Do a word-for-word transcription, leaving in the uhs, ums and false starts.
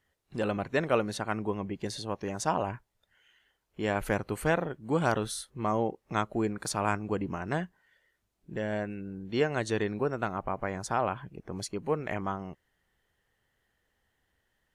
Dalam artian kalau misalkan gue ngebikin sesuatu yang salah, ya fair to fair, gue harus mau ngakuin kesalahan gue di mana, dan dia ngajarin gue tentang apa-apa yang salah gitu. Meskipun emang